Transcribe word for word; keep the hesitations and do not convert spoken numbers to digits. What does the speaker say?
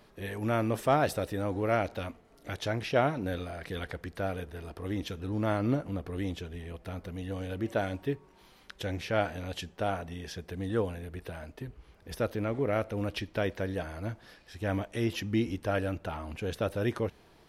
E un anno fa è stata inaugurata a Changsha, nella, che è la capitale della provincia dell'Hunan, una provincia di ottanta milioni di abitanti. Changsha è una città di sette milioni di abitanti. È stata inaugurata una città italiana, si chiama H B Italian Town, cioè è stata ricor-